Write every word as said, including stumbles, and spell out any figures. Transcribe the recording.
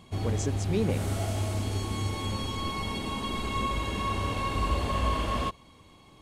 What is its meaning?